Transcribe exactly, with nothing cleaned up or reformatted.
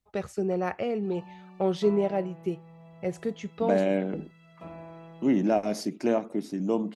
personnelle à elle, mais en généralité. Est-ce que tu penses Ben, oui, là, c'est clair que c'est l'homme